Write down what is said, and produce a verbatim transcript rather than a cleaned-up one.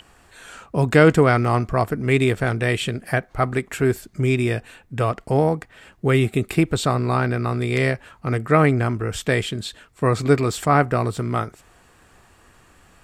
Or go to our nonprofit media foundation at public truth media dot org, where you can keep us online and on the air on a growing number of stations for as little as five dollars a month.